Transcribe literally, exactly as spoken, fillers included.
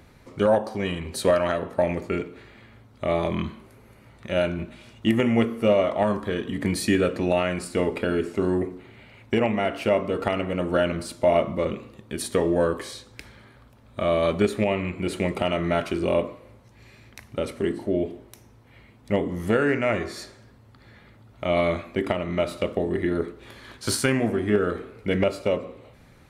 they're all clean, so I don't have a problem with it. Um, and even with the armpit, you can see that the lines still carry through. They don't match up, they're kind of in a random spot, but it still works. Uh, this one, this one kind of matches up. That's pretty cool. You know, very nice. Uh, they kind of messed up over here. It's the same over here. They messed up